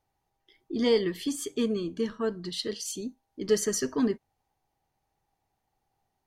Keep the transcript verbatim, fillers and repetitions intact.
Il est le fils aîné d'Hérode de Chalcis et de sa seconde épouse.